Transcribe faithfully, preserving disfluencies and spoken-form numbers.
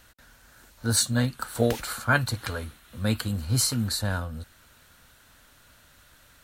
The snake fought frantically, making hissing sounds.